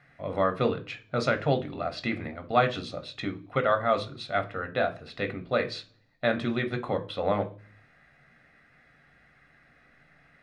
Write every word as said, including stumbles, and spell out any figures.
of our village, as I told you last evening, obliges us to quit our houses after a death has taken place, and to leave the corpse alone.